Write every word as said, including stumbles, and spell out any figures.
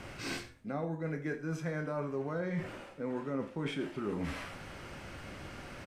Now we're going to get this hand out of the way and we're going to push it through.